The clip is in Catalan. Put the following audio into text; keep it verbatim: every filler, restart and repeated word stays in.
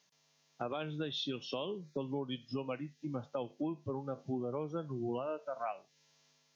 Abans d'eixir el sol, tot l'horitzó marítim està ocult per una poderosa nuvolada terral.